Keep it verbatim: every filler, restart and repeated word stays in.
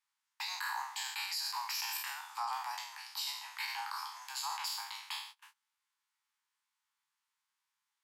In Cornelies und Schifte waren bei den Mädchen im Kindergarten besonders beliebt.